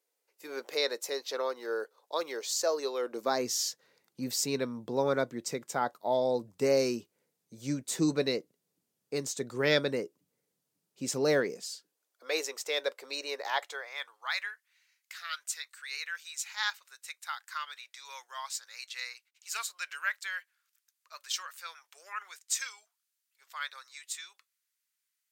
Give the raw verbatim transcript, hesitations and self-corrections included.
if you've been paying attention on your on your cellular device, you've seen him blowing up your TikTok all day, YouTubing it, Instagramming it. He's hilarious. Amazing stand-up comedian, actor, and writer. Content creator. He's half of the TikTok comedy duo Ross and A J. He's also the director of the short film Born with Two. You can find on YouTube.